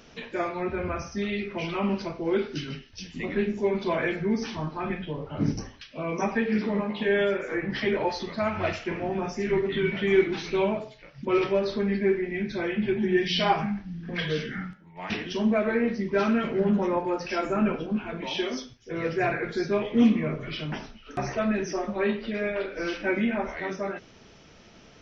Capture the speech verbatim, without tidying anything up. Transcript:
در مورد مسیح کاملا متفاوت بوده. من فکر میکنم تا امروز هم همینطور هست. من فکر میکنم که این خیلی آسان‌تر هست که ما مسیح رو بتونیم توی روستا باز کنیم ببینیم تا اینکه توی شهر اونو ببینیم. چون برای دیدن اون، ملاقات کردن اون همیشه در ابتدا اون میاد پیش ما. اصلا انسان‌هایی که طبیعی هستن